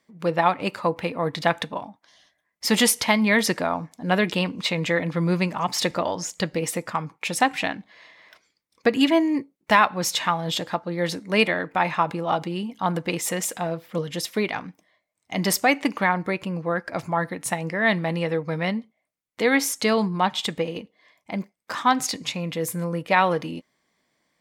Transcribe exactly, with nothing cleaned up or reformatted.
without a copay or deductible. So just ten years ago, another game changer in removing obstacles to basic contraception. But even that was challenged a couple years later by Hobby Lobby on the basis of religious freedom. And despite the groundbreaking work of Margaret Sanger and many other women, there is still much debate and constant changes in the legality